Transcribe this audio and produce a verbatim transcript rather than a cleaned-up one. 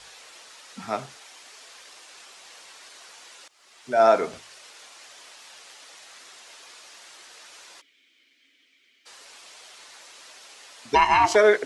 Ajá, claro. De utilizar